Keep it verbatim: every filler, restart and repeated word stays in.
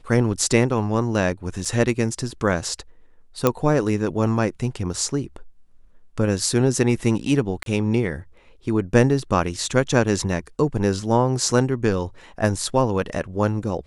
Pran would stand on one leg with his head against his breast, so quietly that one might think him asleep. But as soon as anything eatable came near, he would bend his body, stretch out his neck, open his long, slender bill, and swallow it at one gulp.